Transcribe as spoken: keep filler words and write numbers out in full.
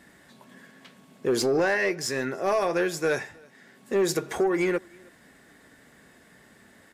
There's legs, and oh, there's the there's the poor unicorn.